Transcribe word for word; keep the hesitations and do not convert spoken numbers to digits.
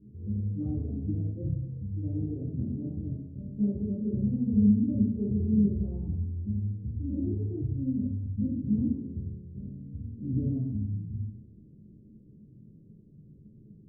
前が違って左手がしなくなっても最初だけが何度も何度も聞こえてくるんでさ。何の歌唱ですか？でも